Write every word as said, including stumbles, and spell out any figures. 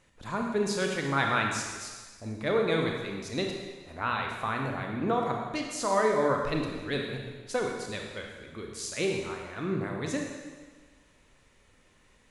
But I've been searching my mind since, and going over things in it, and I find that I'm not a bit sorry or repentant, really, so it's no earthly good saying I am, now is it?